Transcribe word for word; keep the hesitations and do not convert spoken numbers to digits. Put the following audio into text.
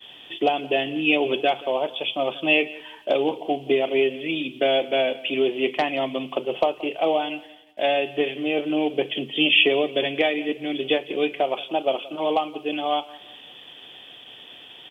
ئیسلامدا نییە و بەداخەوە هەر چەشنەڕخنەیەک وەکو بێڕێزی بە پیرۆزیەکانیان بە مقدساتی ئەوان دەژمێرن و بە چونترین شێوە بەرەنگاری دەبن و لە جاتی ئەوەی کە ڕەخنە بە ڕەخنە وەڵام بدنەوە